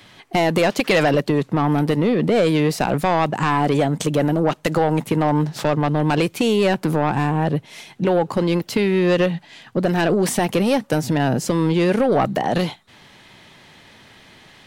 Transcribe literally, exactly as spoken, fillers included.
Det jag tycker är väldigt utmanande nu, det är ju så här, vad är egentligen en återgång till någon form av normalitet? Vad är lågkonjunktur? Och den här osäkerheten som, jag, som ju råder.